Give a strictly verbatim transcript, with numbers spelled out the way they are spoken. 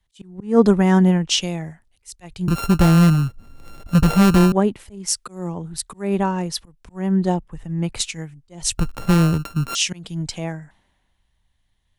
She wheeled around in her chair, expecting to see Diana, and beheld a white-faced girl whose great eyes were brimmed up with a mixture of desperate courage and shrinking terror.